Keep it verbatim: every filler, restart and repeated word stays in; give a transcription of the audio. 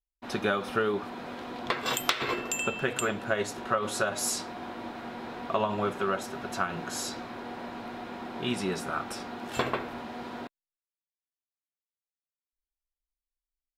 to go through the pickling paste process along with the rest of the tanks. Easy as that.